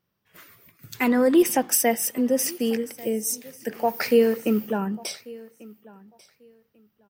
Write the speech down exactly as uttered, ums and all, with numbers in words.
An early success in this field is the cochlear implant.